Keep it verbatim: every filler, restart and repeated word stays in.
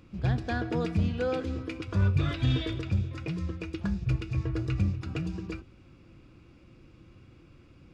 Kàtàpọ̀tì lórí.